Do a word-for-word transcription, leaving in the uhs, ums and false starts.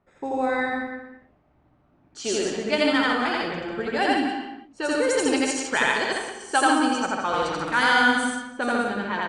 four, two. If you're getting that one right, you're doing pretty good. So here's some mixed practice. Some of these have polyatomic ions, some of them have